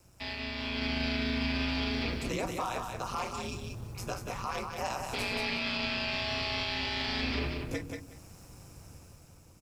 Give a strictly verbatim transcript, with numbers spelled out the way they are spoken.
To the F five, the high E, to the, the high F. Pick, pick.